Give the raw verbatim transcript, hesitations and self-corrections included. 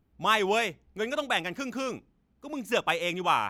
ไม่เว้ยเงินก็ต้องแบ่งกันครึ่งๆก็มึงเสือกไปเองนี่หว่า